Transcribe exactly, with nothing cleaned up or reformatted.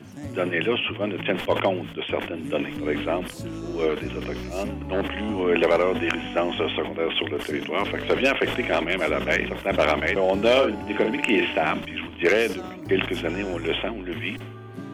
données-là, souvent, ne tiennent pas compte de certaines données. Par exemple, au niveau euh, des Autochtones, non plus euh, la valeur des résidences euh, secondaires sur le territoire. Fait que ça vient affecter quand même à la baisse certains paramètres. On a une économie qui est stable, puis je vous dirais, depuis quelques années, on le sent, on le vit.